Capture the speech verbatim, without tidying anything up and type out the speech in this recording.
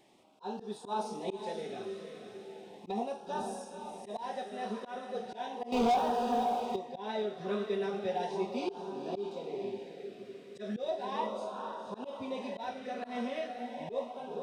अंधविश्वास नहीं चलेगा। मेहनत कश जब आज अपने अधिकारों को जान रही है तो गाय और धर्म के नाम पे राजनीति नहीं चलेगी। जब लोग आज खाने पीने की बात कर रहे हैं, लोग